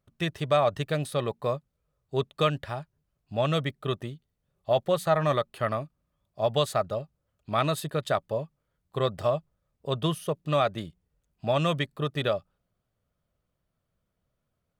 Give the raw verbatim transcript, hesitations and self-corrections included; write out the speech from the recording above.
ବତି ଥିବା ଅଧିକାଂଶ ଲୋକ ଉତ୍କଣ୍ଠା, ମନୋବିକୃତି, ଅପସାରଣ ଲକ୍ଷଣ, ଅବସାଦ, ମାନସିକ ଚାପ, କ୍ରୋଧ ଓ ଦୁଃସ୍ୱପ୍ନ ଆଦି ମନୋବିକୃତିର